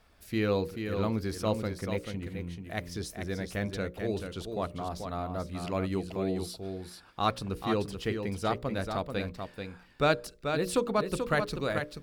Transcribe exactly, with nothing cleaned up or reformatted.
field, field as long as there's cell phone connection, you can access the Zenacanto calls, which is quite nice. And I've used a lot of your calls out in the field to check things up and that type of thing. But let's talk about the practical